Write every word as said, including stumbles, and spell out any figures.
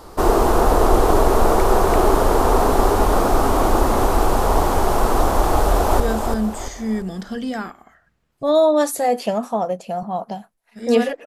月份去蒙特利尔，哦，哇塞，挺好的，挺好的。因为你是